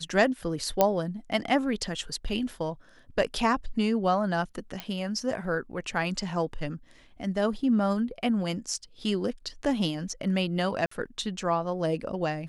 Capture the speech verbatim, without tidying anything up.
dreadfully swollen, and every touch was painful, but Cap knew well enough that the hands that hurt were trying to help him, and though he moaned and winced, he licked the hands and made no effort to draw the leg away.